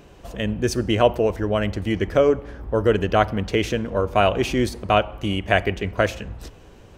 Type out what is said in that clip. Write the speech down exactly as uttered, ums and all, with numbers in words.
And this would be helpful if you're wanting to view the code or go to the documentation or file issues about the package in question.